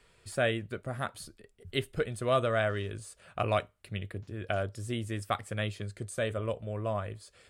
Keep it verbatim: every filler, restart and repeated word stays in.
say that perhaps if put into other areas uh, like communicable uh, diseases, vaccinations could save a lot more lives.